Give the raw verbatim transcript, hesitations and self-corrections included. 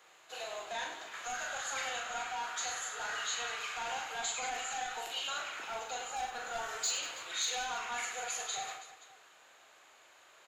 European, toate persoanele vor avea acces la îngrijire medicală, la școlarizarea copiilor, autorizarea pentru a munci și la asigurări sociale.